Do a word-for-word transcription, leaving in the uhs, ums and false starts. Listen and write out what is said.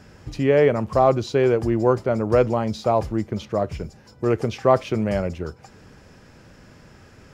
T A, and I'm proud to say that we worked on the Red Line South reconstruction. We're the construction manager.